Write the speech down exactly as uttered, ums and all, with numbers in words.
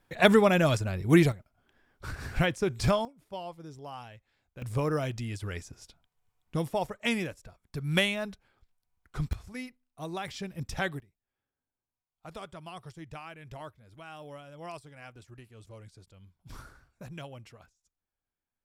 Everyone I know has an I D. What are you talking about? Right? So don't fall for this lie that voter I D is racist. Don't fall for any of that stuff. Demand complete election integrity. I thought democracy died in darkness. Well, we're, we're also going to have this ridiculous voting system that no one trusts.